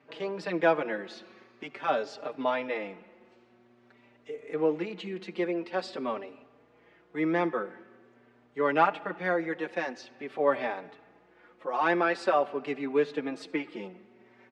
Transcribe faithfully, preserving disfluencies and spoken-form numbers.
kings and governors because of my name. It will lead you to giving testimony. Remember, you are not to prepare your defense beforehand, for I myself will give you wisdom in speaking,